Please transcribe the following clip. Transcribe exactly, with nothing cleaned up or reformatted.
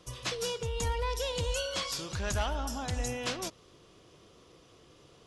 ಸುಖದ ಮಳೆ